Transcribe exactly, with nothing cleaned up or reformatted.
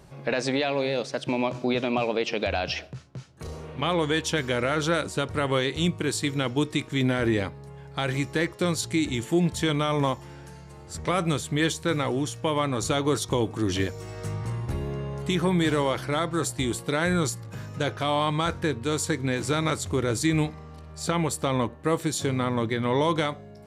razvijalo je, sad smo u jednoj malo većoj garaži. Malo veća garaža zapravo je impresivna butik vinarija. Arhitektonski i funkcionalno, skladno smještena u uspavano zagorsko okružje. Tihomirova hrabrost i ustrajnost da kao amater dosegne zanatsku razinu samostalnog profesionalnog enologa